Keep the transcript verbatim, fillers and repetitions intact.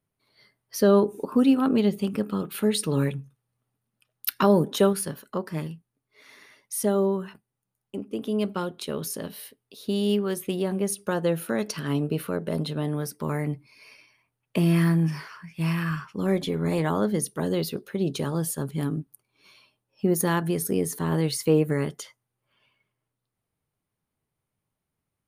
So who do you want me to think about first, Lord? Oh, Joseph. Okay. So in thinking about Joseph, he was the youngest brother for a time before Benjamin was born. And yeah, Lord, you're right. All of his brothers were pretty jealous of him. He was obviously his father's favorite.